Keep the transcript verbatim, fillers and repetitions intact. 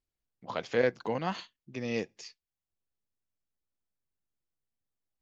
مخالفات جنح جنايات.